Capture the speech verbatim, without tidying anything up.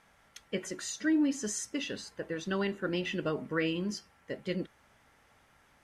It's extremely suspicious that there's no information about brains that didn't